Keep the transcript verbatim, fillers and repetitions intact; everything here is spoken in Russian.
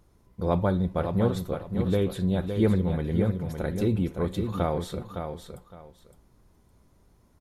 Глобальное партнерство является неотъемлемым элементом стратегии против хаоса.